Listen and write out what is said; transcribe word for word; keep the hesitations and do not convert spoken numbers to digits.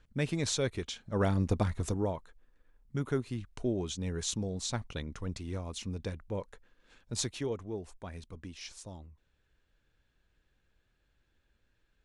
Making a circuit around the back of the rock, Mukoki paused near a small sapling twenty yards from the dead buck and secured Wolf by his babiche thong.